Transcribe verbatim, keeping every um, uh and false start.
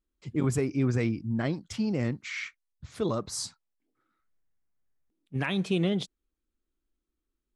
It was a it was a nineteen inch Philips. nineteen inch.